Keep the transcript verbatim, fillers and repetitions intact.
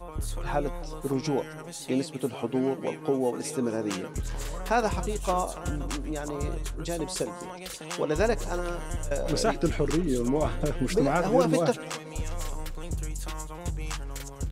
حالة رجوع في نسبة الحضور والقوة والاستمرارية. هذا حقيقة يعني جانب سلبي، ولذلك أنا مساحة الحرية والمجتمعات هو في